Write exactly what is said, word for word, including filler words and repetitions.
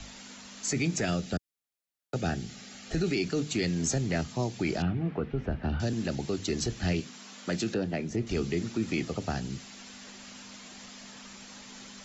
Xin kính chào toàn các bạn. Thưa quý vị, câu chuyện Gian Nhà Kho Quỷ Ám của tác giả Hà Hân là một câu chuyện rất hay mà chúng tôi hạnh giới thiệu đến quý vị và các bạn.